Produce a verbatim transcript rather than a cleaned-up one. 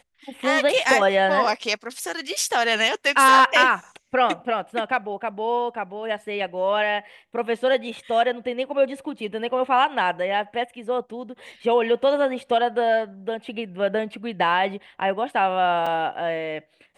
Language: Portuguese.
O É fundo da aqui, história, a- pô, né? aqui é professora de história, né? Eu tenho que Ah, saber. ah, pronto, pronto. Não, acabou, acabou, acabou, já sei agora. Professora de história, não tem nem como eu discutir, não tem nem como eu falar nada. Já pesquisou tudo, já olhou todas as histórias da, da, antigui- da antiguidade. Aí eu gostava. é,